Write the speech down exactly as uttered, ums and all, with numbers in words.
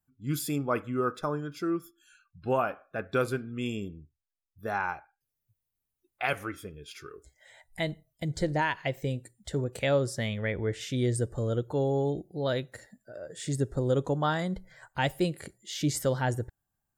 you seem like you are telling the truth, but that doesn't mean that everything is true. And and to that, I think, to what Kale is saying, right, where she is the political, like, uh, she's the political mind, I think she still has the